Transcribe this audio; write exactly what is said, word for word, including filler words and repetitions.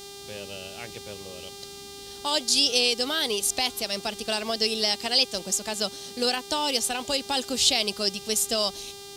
per, anche per loro. Oggi e domani Spezia, ma in particolar modo il Canaletto, in questo caso l'Oratorio, sarà un po' il palcoscenico di questo